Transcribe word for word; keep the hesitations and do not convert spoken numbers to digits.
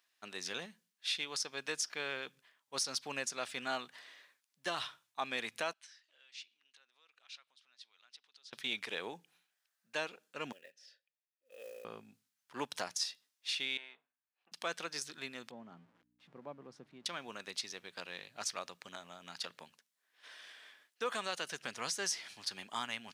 ani de zile și o să vedeți că o să-mi spuneți la final, da, am meritat și, într-adevăr, așa cum spuneți voi, la început o să fie greu, dar rămâneți, luptați și după aia trageți linie după un an. Și probabil o să fie cea mai bună decizie pe care ați luat-o până la, în acel punct. Deocamdată atât pentru astăzi. Mulțumim Anei, mulțumim.